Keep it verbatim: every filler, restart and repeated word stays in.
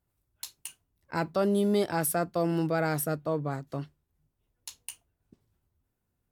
Atọ n'ime asatọ mụbara asatọ bụ atọ.